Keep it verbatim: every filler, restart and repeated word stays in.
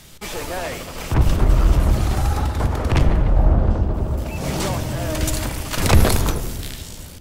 Pushing A.